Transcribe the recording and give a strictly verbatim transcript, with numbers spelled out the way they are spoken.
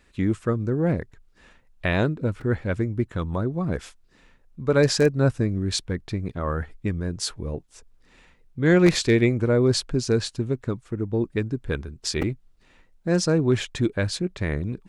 you from the wreck, and of her having become my wife. But I said nothing respecting our immense wealth, merely stating that I was possessed of a comfortable independency, as I wished to ascertain